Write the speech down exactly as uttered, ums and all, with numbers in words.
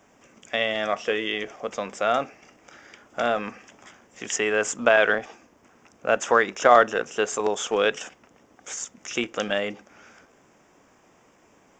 and I'll show you what's on the side. Um, you see this battery, that's where you charge it. It's just a little switch, it's cheaply made.